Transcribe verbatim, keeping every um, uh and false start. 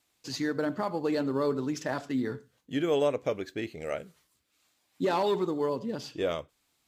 this year, but I'm probably on the road at least half the year. You do a lot of public speaking, right? Yeah, all over the world, yes. Yeah.